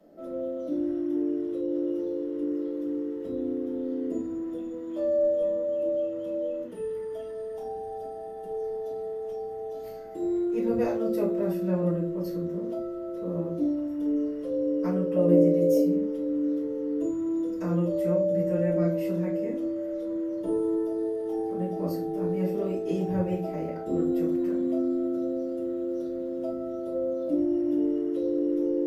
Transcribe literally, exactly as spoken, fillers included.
এভাবে আলু চপটা আসলে আমার অনেক পছন্দ। তো আলুটা ভেজে দিচ্ছি। আলুর চপ ভিতরে মাংস থাকে, অনেক পছন্দ। আমি আসলে এইভাবেই খাই আলুর চপটা।